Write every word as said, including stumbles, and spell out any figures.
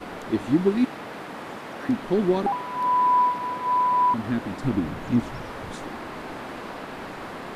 If you believe cold water, unhappy tubby.